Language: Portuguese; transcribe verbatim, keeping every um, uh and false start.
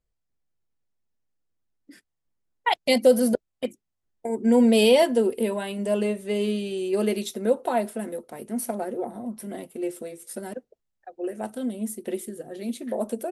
Tinha todos os dois. No medo, eu ainda levei olerite do meu pai. Eu falei, ah, meu pai tem um salário alto, né? Que ele foi funcionário. Eu vou levar também, se precisar, a gente bota